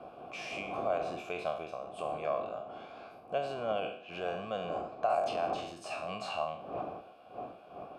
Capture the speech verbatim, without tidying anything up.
区块是非常非常的重要的。但是呢，人们呢，大家其实常常